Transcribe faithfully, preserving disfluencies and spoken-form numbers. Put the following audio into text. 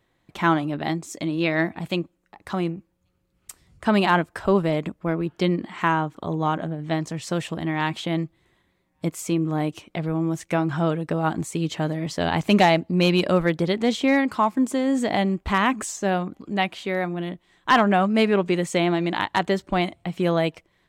counting events in a year. I think coming coming out of COVID, where we didn't have a lot of events or social interaction, it seemed like everyone was gung-ho to go out and see each other. So I think I maybe overdid it this year in conferences and PAX. So next year I'm going to, I don't know, maybe it'll be the same. I mean, I, at this point, I feel like